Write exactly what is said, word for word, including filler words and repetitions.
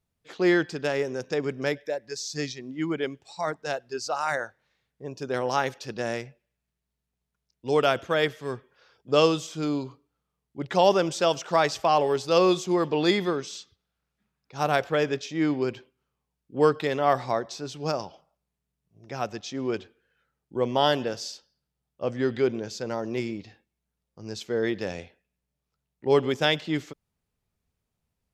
clear today and that they would make that decision. You would impart that desire into their life today. Lord, I pray for those who would call themselves Christ followers, those who are believers. God, I pray that you would work in our hearts as well. God, that you would remind us of your goodness and our need on this very day. Lord, we thank you for